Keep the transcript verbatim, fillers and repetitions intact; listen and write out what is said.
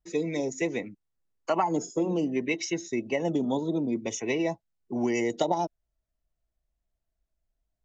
فيلم سيفن. طبعا الفيلم اللي بيكشف الجانب المظلم من البشريه، وطبعا